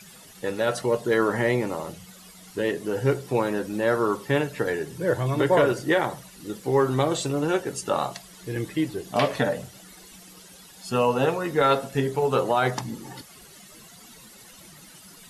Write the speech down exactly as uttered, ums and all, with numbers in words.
and that's what they were hanging on. They the hook point had never penetrated. They're hung on the bar. Because yeah, the forward motion of the hook had stopped. It impedes it. Okay. So then we got the people that like